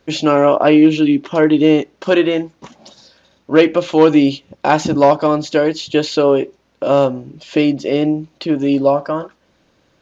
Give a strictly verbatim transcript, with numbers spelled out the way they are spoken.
snarl, I usually put it in, put it in right before the acid lock-on starts, just so it um, fades in to the lock-on.